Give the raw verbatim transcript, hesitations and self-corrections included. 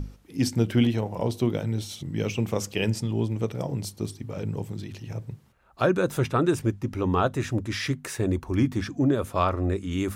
ist natürlich auch Ausdruck eines ja schon fast grenzenlosen Vertrauens, das die beiden offensichtlich hatten. Albert verstand es mit diplomatischem Geschick, seine politisch unerfahrene Ehefrau